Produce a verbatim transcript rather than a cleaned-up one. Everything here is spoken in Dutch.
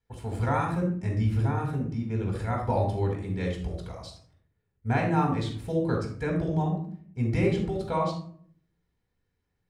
voor vragen en die vragen die willen we graag beantwoorden in deze podcast. Mijn naam is Volkert Tempelman. In deze podcast